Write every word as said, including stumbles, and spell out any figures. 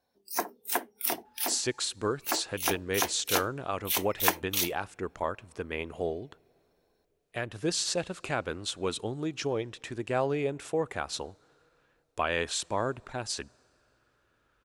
Six berths had been made astern out of what had been the after part of the main hold, and this set of cabins was only joined to the galley and forecastle by a sparred passage.